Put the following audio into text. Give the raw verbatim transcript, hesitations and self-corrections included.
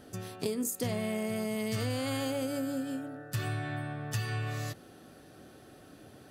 instead.